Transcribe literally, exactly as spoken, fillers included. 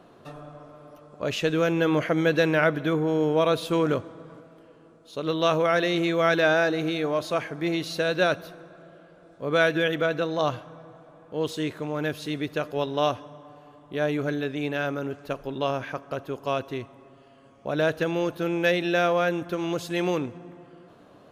وأشهد أن محمدًا عبده ورسوله صلى الله عليه وعلى آله وصحبه السادات. وبعد، عباد الله، أوصيكم ونفسي بتقوى الله. يا أيها الذين آمنوا اتقوا الله حق تقاته ولا تموتن إلا وأنتم مسلمون.